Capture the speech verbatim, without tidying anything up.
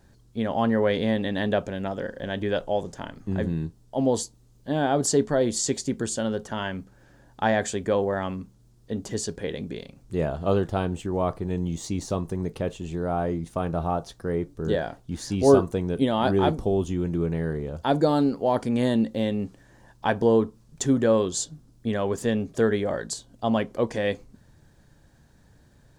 you know, on your way in and end up in another. And I do that all the time. Mm-hmm. I almost, eh, I would say probably sixty percent of the time I actually go where I'm anticipating being. Yeah. Other times you're walking in, you see something that catches your eye, you find a hot scrape, or yeah. you see or, something that you know, really I've, pulls you into an area. I've gone walking in and I blow two does, you know, within thirty yards. I'm like, okay,